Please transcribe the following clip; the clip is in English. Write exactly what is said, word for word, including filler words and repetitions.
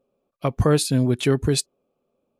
a person with your prestige